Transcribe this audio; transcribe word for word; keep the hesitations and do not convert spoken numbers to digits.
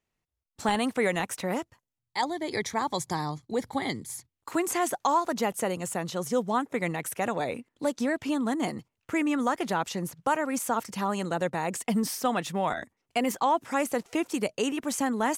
Planning for your next trip? Elevate your travel style with Quince. Quince has all the jet-setting essentials you'll want for your next getaway, like European linen, premium luggage options, buttery soft Italian leather bags, and so much more. And is all priced at fifty to eighty percent less